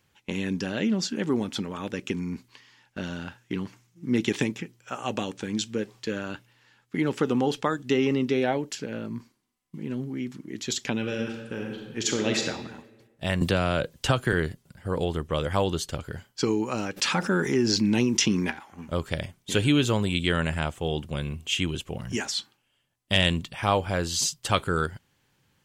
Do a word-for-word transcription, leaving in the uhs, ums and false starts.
And, uh, you know, so every once in a while that can, uh, you know, make you think about things. But, uh, you know, for the most part, day in and day out, um, you know, we it's just kind of a, a it's her lifestyle now. And uh, Tucker, her older brother, how old is Tucker? So uh, Tucker is nineteen now. Okay. So yeah. He was only a year and a half old when she was born. Yes. And how has Tucker